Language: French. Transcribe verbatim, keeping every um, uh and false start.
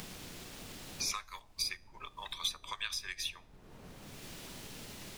Cinq ans s'écoulent entre sa première sélection.